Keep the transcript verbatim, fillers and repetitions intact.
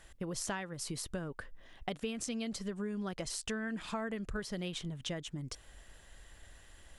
It was Cyrus who spoke, advancing into the room like a stern, hard impersonation of judgment.